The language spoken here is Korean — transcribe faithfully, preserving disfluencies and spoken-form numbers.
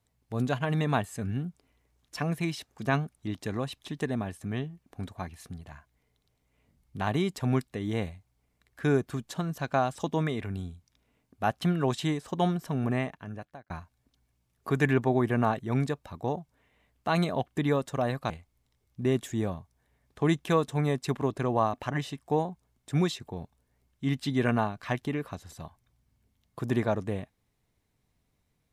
먼저 하나님의 말씀 창세기 십구 장 일 절로 십칠 절의 말씀을 봉독하겠습니다. 날이 저물 때에 그 두 천사가 소돔에 이르니 마침 롯이 소돔 성문에 앉았다가 그들을 보고 일어나 영접하고 땅에 엎드려 절하여 가되 내 주여 돌이켜 종의 집으로 들어와 발을 씻고 주무시고 일찍 일어나 갈 길을 가소서. 그들이 가로되